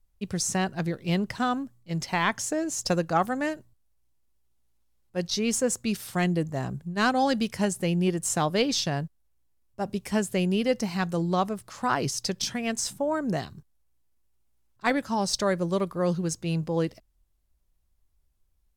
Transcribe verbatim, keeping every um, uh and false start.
fifty percent of your income in taxes to the government. But Jesus befriended them, not only because they needed salvation, but because they needed to have the love of Christ to transform them. I recall a story of a little girl who was being bullied